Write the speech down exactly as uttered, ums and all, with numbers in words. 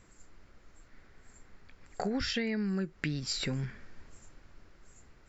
кушаем мы писю